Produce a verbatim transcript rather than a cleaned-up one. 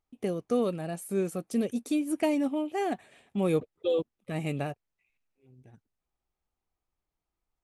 って音を鳴らす、そっちの息遣いの方が、もうよっぽど大変だ。うんだ